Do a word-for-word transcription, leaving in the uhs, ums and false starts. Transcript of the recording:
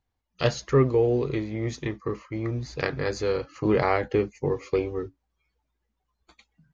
Estragole is used in perfumes and as a food additive for flavor.